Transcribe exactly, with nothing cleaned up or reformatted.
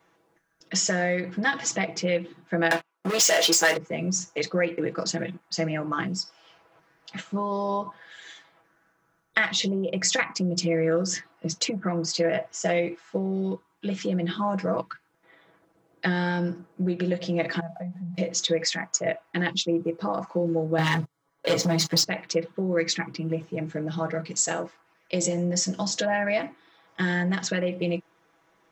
So from that perspective, from a researchy side of things, it's great that we've got so many, so many old mines. For actually extracting materials, there's two prongs to it. So for lithium in hard rock, um, we'd be looking at kind of open pits to extract it. And actually the part of Cornwall where it's most prospective for extracting lithium from the hard rock itself is in the St Austell area. And that's where they've been